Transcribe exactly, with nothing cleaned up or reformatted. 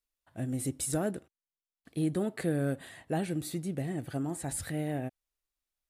euh, mes épisodes. Et donc, euh, là, je me suis dit, ben, vraiment, ça serait... Euh,